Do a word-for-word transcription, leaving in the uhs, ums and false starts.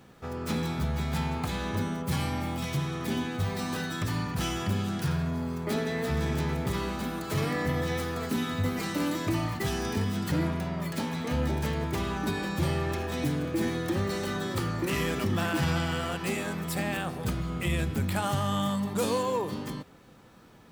In the Congo,